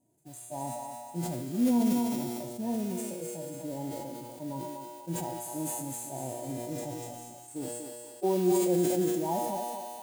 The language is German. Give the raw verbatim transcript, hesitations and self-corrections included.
Basta intervenieren, wenn etwas Neues ist, revidieren und wenn man Interaktionsmuster und Interaktion. So. Und ähm, im Idealfall